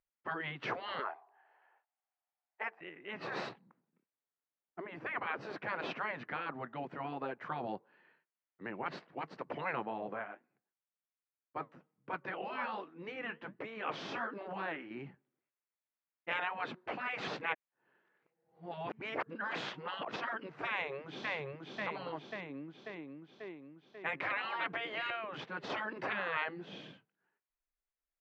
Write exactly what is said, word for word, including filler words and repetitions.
for each one. It, it, it's just, I mean, you think about it, it's just kind of strange God would go through all that trouble. I mean, what's what's the point of all that? But but the oil needed to be a certain way, and it was placed now. Well, we nurse certain things, things, things, things, things, things, and can only be used at certain times.